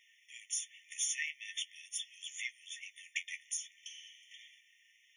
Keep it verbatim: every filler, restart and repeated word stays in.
But the same experts whose views he contradicts.